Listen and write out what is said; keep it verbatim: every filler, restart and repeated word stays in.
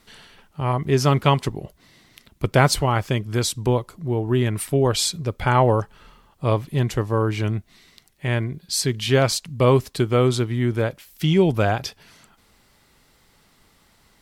um, is uncomfortable. But that's why I think this book will reinforce the power of introversion and suggest both to those of you that feel that